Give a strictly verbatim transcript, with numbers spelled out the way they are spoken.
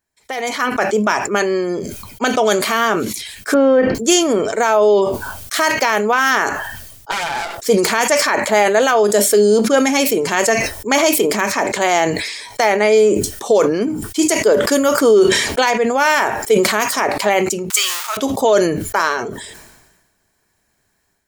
แต่ในทางปฏิบัติมันมันตรงกันข้ามคือยิ่งเราคาดการว่าสินค้าจะขาดแคลนแล้วเราจะซื้อเพื่อไม่ให้สินค้าจะไม่ให้สินค้าขาดแคลนแต่ในผลที่จะเกิดขึ้นก็คือกลายเป็นว่าสินค้าขาดแคลนจริงๆเพราะทุกคนต่าง